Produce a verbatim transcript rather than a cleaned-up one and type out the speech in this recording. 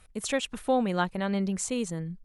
It stretched before me like an unending season.